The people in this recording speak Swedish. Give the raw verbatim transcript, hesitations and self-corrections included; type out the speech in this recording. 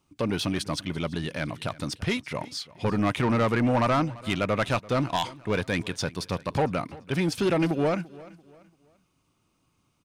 Om du som lyssnar skulle vilja bli en av kattens patrons. Har du några kronor över i månaden? Gillar Döda katten? Ja, då är det ett enkelt sätt att stötta podden. Det finns fyra nivåer.